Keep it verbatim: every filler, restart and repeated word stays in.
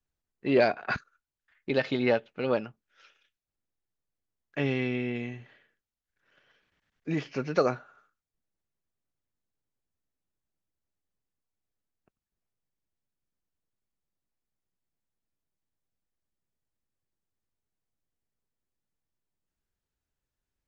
Y ya, y la agilidad, pero bueno. Eh, listo, te toca.